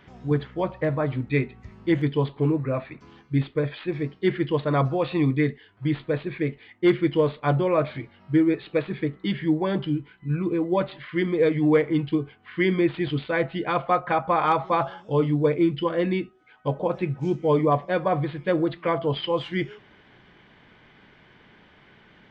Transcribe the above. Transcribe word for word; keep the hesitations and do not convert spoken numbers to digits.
with whatever you did. If it was pornography, be specific. If it was an abortion you did, be specific. If it was idolatry, be specific. If you went to watch Freema, you were into Freemason Society, Alpha Kappa Alpha, or you were into any occultic group, or you have ever visited witchcraft or sorcery,